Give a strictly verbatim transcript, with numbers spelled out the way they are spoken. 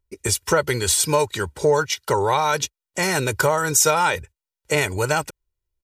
is prepping to smoke your porch, garage, and the car inside. And without the